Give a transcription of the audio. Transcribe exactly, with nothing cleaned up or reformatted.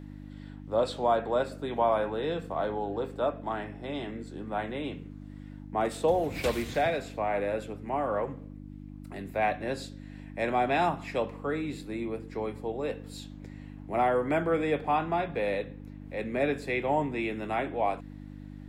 Thus will I bless thee while I live. I will lift up my hands in thy name. My soul shall be satisfied as with marrow and fatness, and my mouth shall praise thee with joyful lips. When I remember thee upon my bed, and meditate on thee in the night watch,